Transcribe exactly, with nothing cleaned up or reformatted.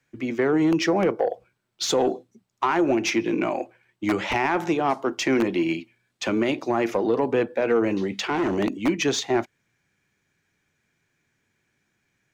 be very enjoyable. So I want you to know you have the opportunity to make life a little bit better in retirement. You just have